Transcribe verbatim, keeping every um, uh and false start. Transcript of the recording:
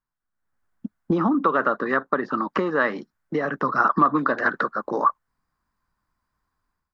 日本とかだとやっぱりその経済であるとか、まあ、文化であるとかこう